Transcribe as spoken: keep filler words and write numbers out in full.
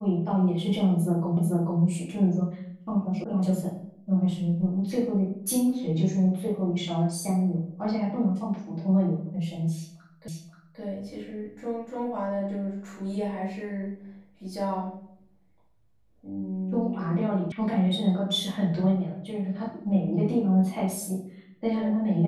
会到也是这样子的公司的工序，就是说放上去不要就粉，因为是嗯最后的精髓就是用最后一勺的香油，而且还不能放普通的油，很神奇。对，其实中中华的就是厨艺还是比较，中嗯，就是华料理，我感觉是能够吃很多年的，就是它每一个地方的菜系，再加上对它每一个